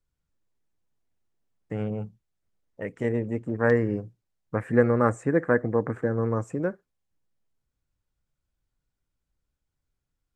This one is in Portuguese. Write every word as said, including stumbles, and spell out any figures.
Tem é aquele dia que vai. Da filha não nascida, que vai com a própria filha não nascida.